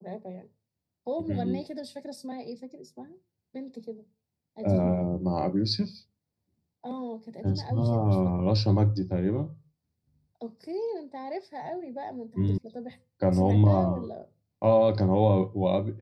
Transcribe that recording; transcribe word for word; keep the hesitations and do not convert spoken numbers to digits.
رابر يعني. هو مغنية كده مش فاكرة اسمها ايه، فاكر اسمها؟ بنت كده قديمة. آه مع أبي يوسف اه كانت كان قديمة قوي كده مش فاكرة. اسمها رشا مجدي تقريبا. اوكي انت عارفها قوي بقى، ما انت مم. هتفلت. طب إح- كان سمعتها هما ولا؟ اه كان هو وأبي